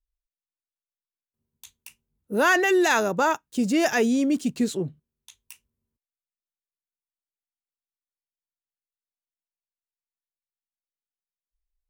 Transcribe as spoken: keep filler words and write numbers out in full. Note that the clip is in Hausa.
Ranar Laraba ki je a yi miki kitso.